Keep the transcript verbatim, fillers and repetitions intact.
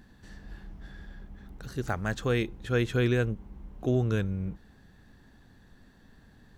ก็คือสามารถช่วยช่วยช่วยเรื่องกู้เงิน